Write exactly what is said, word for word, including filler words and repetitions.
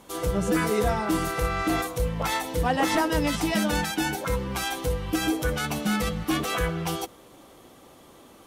No se dirá. Para la llama en el cielo.